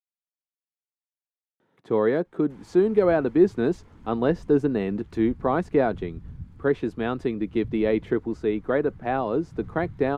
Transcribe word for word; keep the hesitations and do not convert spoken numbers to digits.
Victoria could soon go out of business unless there's an end to price gouging. Pressures mounting to give the A C C C greater powers to crack down